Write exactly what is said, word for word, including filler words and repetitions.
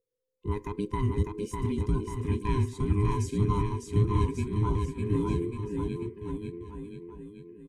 La capital del distrito es la ciudad de